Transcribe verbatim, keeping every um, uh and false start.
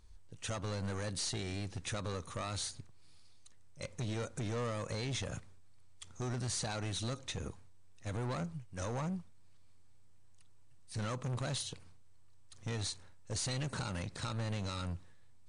the trouble in the Red Sea, the trouble across Euro-Asia, who do the Saudis look to? Everyone? No one? It's an open question. Here's Hussein Haqqani commenting on